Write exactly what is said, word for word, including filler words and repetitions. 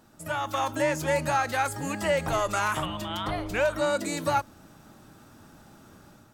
Stop a place where God just put a comma. No go give up.